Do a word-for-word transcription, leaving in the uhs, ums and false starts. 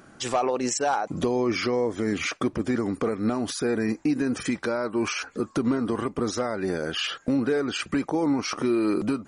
desvalorizado. Dois jovens que pediram para não serem identificados temendo represálias. Um deles explicou-nos que de